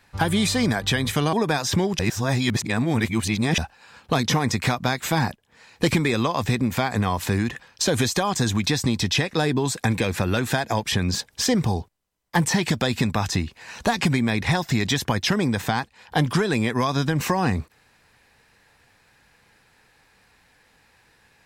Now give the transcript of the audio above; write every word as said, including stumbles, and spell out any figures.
Have you seen that change for all about small things like trying to cut back fat? There can be a lot of hidden fat in our food, so for starters we just need to check labels and go for low-fat options. Simple. And take a bacon butty. That can be made healthier just by trimming the fat and grilling it rather than frying.